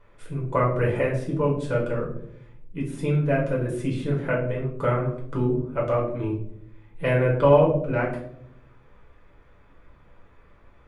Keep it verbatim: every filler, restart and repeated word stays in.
incomprehensible shudder. It seemed that a decision had been come to about me, and a tall black